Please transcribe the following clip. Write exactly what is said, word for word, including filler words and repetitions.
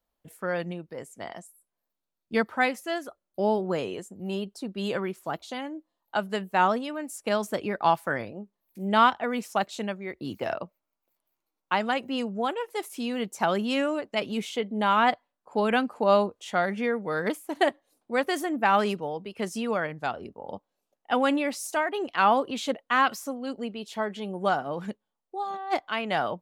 for a new business. Your prices always need to be a reflection of the value and skills that you're offering, not a reflection of your ego. I might be one of the few to tell you that you should not, quote unquote, charge your worth. Worth is invaluable because you are invaluable. And when you're starting out, you should absolutely be charging low. What? I know.